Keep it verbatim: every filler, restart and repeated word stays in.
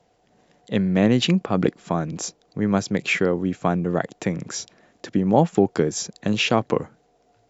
in managing public funds we must make sure we fund the right things to be more focused and sharper